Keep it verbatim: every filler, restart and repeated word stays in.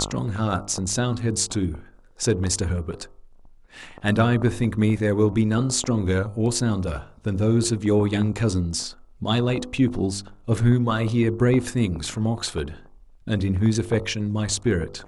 "Strong hearts and sound heads too," said Mister Herbert. "And I bethink me there will be none stronger or sounder than those of your young cousins, my late pupils, of whom I hear brave things from Oxford, and in whose affection my spirit